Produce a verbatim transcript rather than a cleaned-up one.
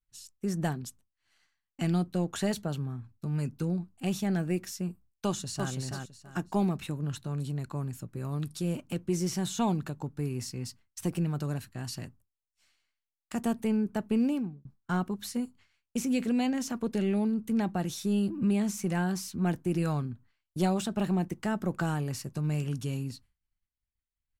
της Dunst. Ενώ το ξέσπασμα του MeToo έχει αναδείξει τόσες άλλες, άλλες ακόμα πιο γνωστών γυναικών ηθοποιών και επιζησασών κακοποίησης στα κινηματογραφικά σετ. Κατά την ταπεινή μου άποψη, οι συγκεκριμένες αποτελούν την απαρχή μιας σειράς μαρτυριών για όσα πραγματικά προκάλεσε το male gaze.